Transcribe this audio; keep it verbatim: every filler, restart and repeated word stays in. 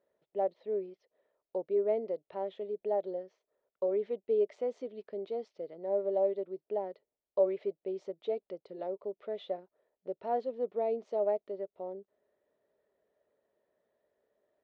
blood through it, or be rendered partially bloodless, or if it be excessively congested and overloaded with blood, or if it be subjected to local pressure, the part of the brain so acted upon